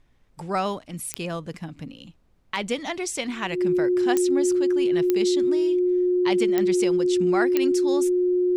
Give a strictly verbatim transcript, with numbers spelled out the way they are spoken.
grow and scale the company. I didn't understand how to convert customers quickly and efficiently. I didn't understand which marketing tools